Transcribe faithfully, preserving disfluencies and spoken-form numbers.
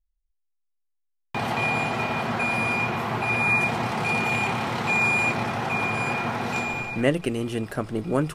Medic and Engine Company one